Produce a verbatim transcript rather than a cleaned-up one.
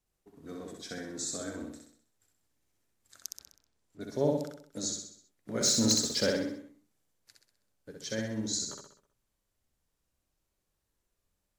The other chain is silent. The clock is Westminster chime. It chimes